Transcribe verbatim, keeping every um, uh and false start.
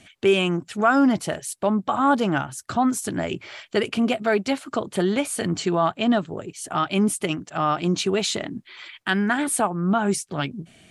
being thrown at us, bombarding us constantly, that it can get very difficult to listen to our inner voice, our instinct, our intuition. And that's our most like